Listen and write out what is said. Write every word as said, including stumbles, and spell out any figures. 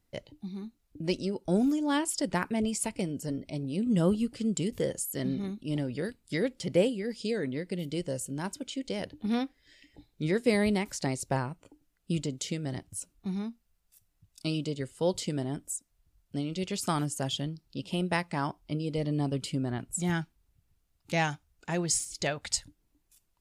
mm-hmm. that you only lasted that many seconds and, and you know you can do this. And, mm-hmm. you know, you're, you're today you're here and you're going to do this. And that's what you did. Mm-hmm. Your very next ice bath, you did two minutes. Mm-hmm. And you did your full two minutes. Then you did your sauna session. You came back out and you did another two minutes. Yeah. Yeah. I was stoked.